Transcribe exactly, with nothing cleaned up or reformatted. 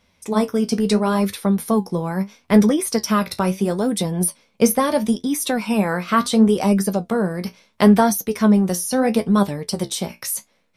likely to be derived from folklore and least attacked by theologians is that of the Easter hare hatching the eggs of a bird and thus becoming the surrogate mother to the chicks.